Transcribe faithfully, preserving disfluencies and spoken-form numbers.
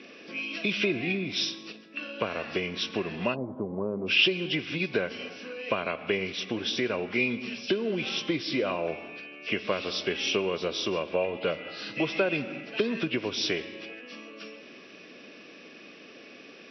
e feliz. Parabéns por mais um ano cheio de vida. Parabéns por ser alguém tão especial que faz as pessoas à sua volta gostarem tanto de você.